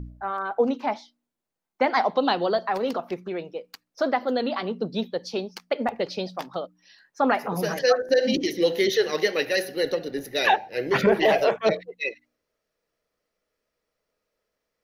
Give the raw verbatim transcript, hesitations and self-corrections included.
uh, only cash. Then I open my wallet, I only got fifty ringgit. So definitely I need to give the change, take back the change from her. So I'm like, oh so my send, send me his location. I'll get my guys to go and talk to this guy and make sure he has a